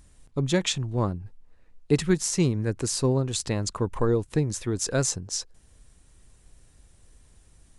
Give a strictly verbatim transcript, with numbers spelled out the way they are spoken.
Objection one. It would seem that the soul understands corporeal things through its essence.